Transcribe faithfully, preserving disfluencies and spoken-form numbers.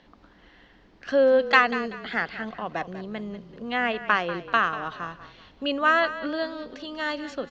คือการหาทางออกแบบนี้มันง่ายไปหรือเปล่าอะคะมินว่าเรื่องที่ง่ายที่สุด